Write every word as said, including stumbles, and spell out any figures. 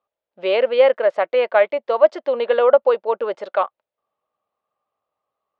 வேர்வையா இருக்கிற சட்டைய கழட்டி துவைச்ச துணிகளோட போய் போட்டு வச்சிருக்கான்.